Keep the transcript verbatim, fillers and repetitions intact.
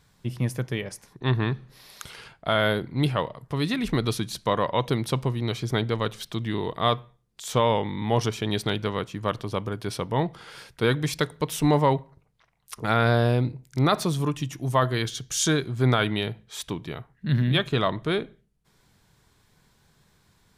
Ich niestety jest. Mhm. E, Michał, powiedzieliśmy dosyć sporo o tym, co powinno się znajdować w studiu, a co może się nie znajdować i warto zabrać ze sobą. To jakbyś tak podsumował, e, na co zwrócić uwagę jeszcze przy wynajmie studia? Mhm. Jakie lampy?